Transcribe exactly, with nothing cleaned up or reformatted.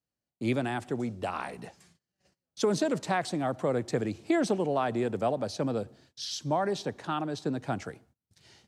even after we died. So instead of taxing our productivity, here's a little idea developed by some of the smartest economists in the country.